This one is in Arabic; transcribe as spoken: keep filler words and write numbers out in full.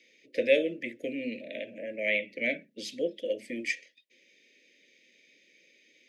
التداول بيكون نوعين، تمام، سبوت او فيوتشر.